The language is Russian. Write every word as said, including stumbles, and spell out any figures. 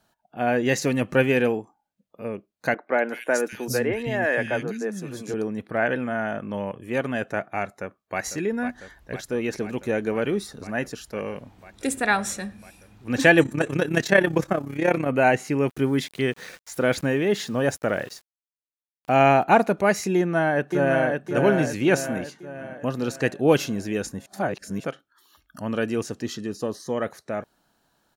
Я сегодня проверил, как правильно ставится ударение, и оказывается, я всю жизнь говорил неправильно, но верно это Арта Пасилина, так что если вдруг я оговорюсь, знайте, что... Ты старался. Вначале, в, в начале было верно, да, сила привычки страшная вещь, но я стараюсь. А Арта Пасилина это, это довольно известный, это, это, можно даже сказать, очень известный снайпер. Он родился в тысяча девятьсот сорок втором.